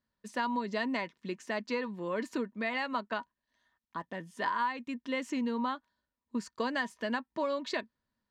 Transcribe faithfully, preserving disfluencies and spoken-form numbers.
दिसा म्हज्या नॅटफ्लिक्साचेर व्हड सूट मेळ्ळ्या म्हाका. आतां जाय तितले सिनेमा हुस्को नासतना पळोवंक शक